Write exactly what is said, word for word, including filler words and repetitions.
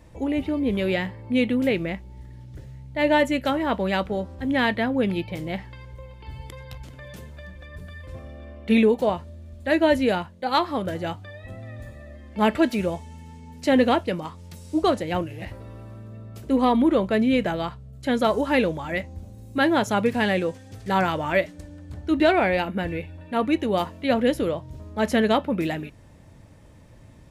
ဦးလေးဖြိုးမြင့်မြုပ်ရန်မြေတူးလိမ့်မယ်တိုင်ဂါကြီးကောင်းရပုံရောက်ဖို့အမြတမ်းဝင်မြည်ထင်တယ်ဒီလိုကွာတိုင်ဂါကြီးဟာတအားဟောင်းတယ်ကြောင့်ငါထွက်ကြည့်တော့ခြံတကားပြင်ပါဥကောက်ကြရောက်နေတယ်သူဟာမှုတုံကန်ကြီးရိတ်တာကခြံစာဥဟိုက်လုံပါတယ်မိုင်းကစားပေးခိုင်းလိုက်လို့လာတာပါတဲ့သူပြောတာတွေကအမှန်တွေနောက်ပြီးသူဟာတယောက်တည်းဆိုတော့ငါခြံတကားဖွင့်ပေးလိုက်ပြီ